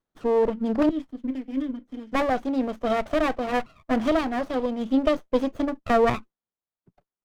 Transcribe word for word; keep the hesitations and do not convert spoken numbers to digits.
suur ning unistus midagi enamat selles vallas inimeste heaks ära teha on Helena Eselini hinges pesitsenud kaua.